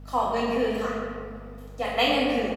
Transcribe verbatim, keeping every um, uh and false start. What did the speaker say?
ขอเงินคืนค่ะอยากได้เงินคืน